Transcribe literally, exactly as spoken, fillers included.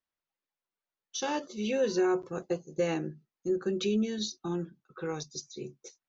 Chad views up at them and continues on across the street.